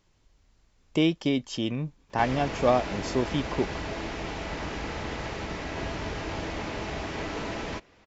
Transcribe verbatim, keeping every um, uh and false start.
Tay Kay Chin Tanya Chua and Sophia Cooke